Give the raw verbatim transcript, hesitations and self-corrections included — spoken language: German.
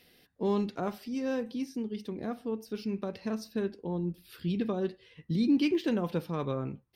Und A vier Gießen Richtung Erfurt zwischen Bad Hersfeld und Friedewald liegen Gegenstände auf der Fahrbahn.